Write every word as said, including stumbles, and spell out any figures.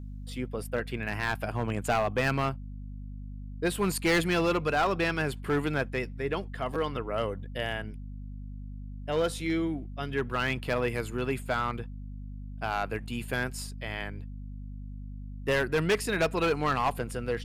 L S U plus thirteen and a half at home against Alabama. This one scares me a little, but Alabama has proven that they, they don't cover on the road. And L S U under Brian Kelly has really found uh, their defense, and they're they're mixing it up a little bit more in offense, and they're